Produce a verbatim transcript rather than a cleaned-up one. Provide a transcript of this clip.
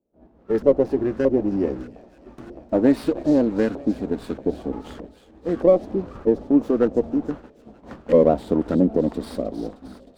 È stata segretaria di Lenin. Adesso è al vertice del soccorso russo. E Trotsky? Espulso dal partito? Era assolutamente necessario.